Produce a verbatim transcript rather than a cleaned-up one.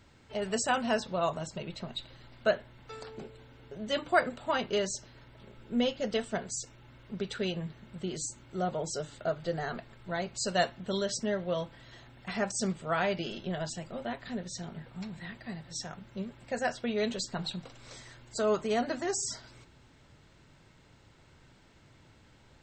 Uh, the sound has, well, that's maybe too much. But the important point is make a difference between these levels of, of dynamic, right? So that the listener will have some variety. You know, it's like, oh, that kind of a sound, or oh, that kind of a sound. Because that's where your interest comes from. So at the end of this,